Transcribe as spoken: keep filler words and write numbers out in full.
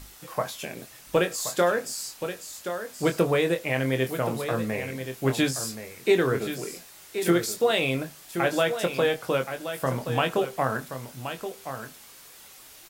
question. But it question. starts. But it starts with the way that animated films are made, which is iteratively. To explain, to I'd explain, like to play a clip like from, Michael clip Arndt, from Michael Arndt